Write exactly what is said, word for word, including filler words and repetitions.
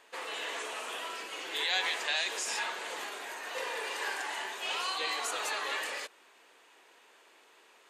Do you have your tags? Yeah, your slips are here.